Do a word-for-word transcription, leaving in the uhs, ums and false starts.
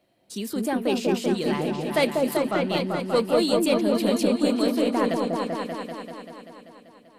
提速降费实施以来，在提速方面，我国已建成全球规模最大的。